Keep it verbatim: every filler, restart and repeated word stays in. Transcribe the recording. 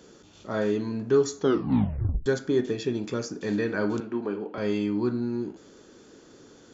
I'm those type just pay attention in class and then I won't do my ho~ I won't